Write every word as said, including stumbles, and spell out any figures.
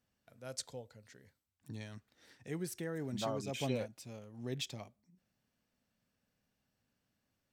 That's coal country. Yeah. It was scary when no, she was up shit. on that uh, ridge top.